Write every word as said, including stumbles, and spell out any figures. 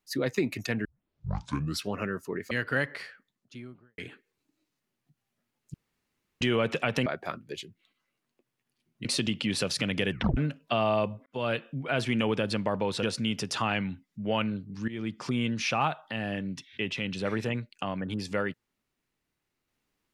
to, I think, contender in this one forty-five. Eric Rick, do you agree? Do I, th- I think five pound division. Sadiq Youssef's going to get it done. Uh, but as we know with Edson Barboza, just need to time one really clean shot and it changes everything. Um, and he's very